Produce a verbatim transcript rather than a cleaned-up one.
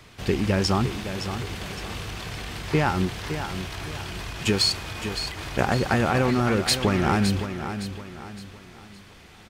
Get you guys on. Get you guys on. Yeah, I'm, yeah, I'm, just, just. I, I, I don't know how to explain it. I'm.